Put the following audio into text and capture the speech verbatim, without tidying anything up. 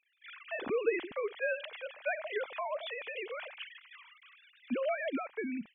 No, I have nothing.